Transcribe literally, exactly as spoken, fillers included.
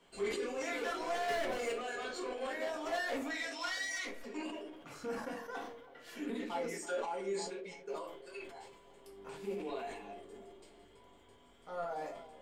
We can leave! We can leave! We can leave! I used to, I used to be dumb. What happened? Alright.